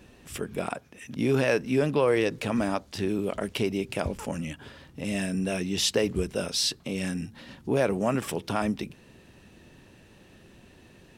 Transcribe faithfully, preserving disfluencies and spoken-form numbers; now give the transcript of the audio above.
forgot. You had you and Gloria had come out to Arcadia, California, and uh, you stayed with us, and we had a wonderful time together.